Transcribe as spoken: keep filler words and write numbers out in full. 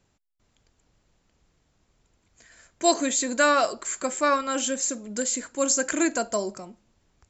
похуй всегда в кафе у нас же все до сих пор закрыто толком